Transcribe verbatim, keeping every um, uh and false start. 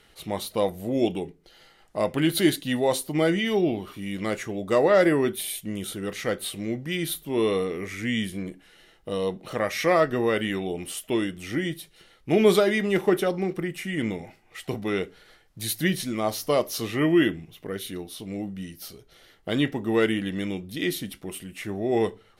с моста в воду. А полицейский его остановил и начал уговаривать не совершать самоубийство. Жизнь э, хороша, говорил он, стоит жить. Ну, назови мне хоть одну причину, чтобы действительно остаться живым, спросил самоубийца. Они поговорили минут десять, после чего